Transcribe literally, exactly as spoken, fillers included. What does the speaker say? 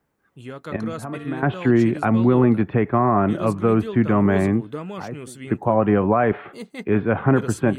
And how much mastery I'm willing to take on of those two domains. I think the quality of life is one hundred percent